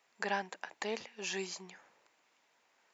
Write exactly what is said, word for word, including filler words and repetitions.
гранд отель жизнь